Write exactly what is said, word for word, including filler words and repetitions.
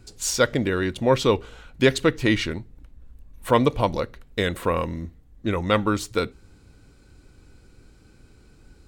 secondary. It's more so the expectation from the public and from, you know, members that